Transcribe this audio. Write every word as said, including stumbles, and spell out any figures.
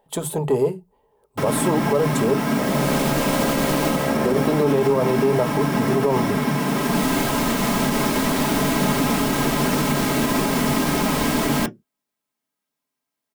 చూస్తుంటే బస్సు కొనొచ్చే దొరుకుతుందో లేదో అనేది నాకు దిగులుగా ఉంది.